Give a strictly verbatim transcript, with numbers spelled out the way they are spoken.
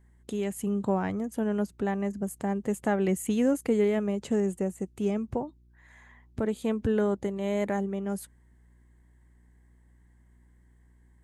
aquí a cinco años. Son unos planes bastante establecidos que yo ya me he hecho desde hace tiempo. Por ejemplo, tener al menos